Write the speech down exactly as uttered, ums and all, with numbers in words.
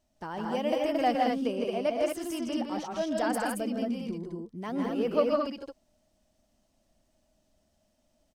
ಎರಡು ತಿಂಗಳಲ್ಲಿ electricity bill ಅಷ್ಟೊಂದು ಜಾಸ್ತಿ ಬಂದಿದ್ದು ನಂಗೆ ಹೇಗೆ ಹೋಗಿತ್ತು.